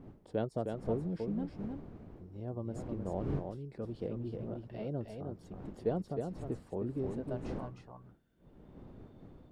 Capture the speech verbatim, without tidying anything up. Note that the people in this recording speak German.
zweiundzwanzig Folgen erschienen. Ja, wenn man es genau nimmt, glaube ich eigentlich einundzwanzig. Die zweiundzwanzigste Folge ist ja dann schon